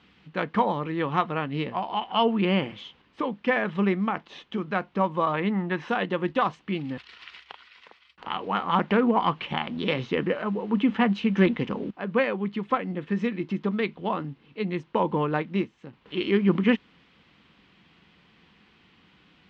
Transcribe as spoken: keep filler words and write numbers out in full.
The car you have around here. Oh, oh yes. So carefully matched to that over in the side of a dustbin. Uh, well, I'll do what I can, yes. Uh, would you fancy a drink at all? Uh, where would you find the facility to make one in this bog hole like this? You, you just...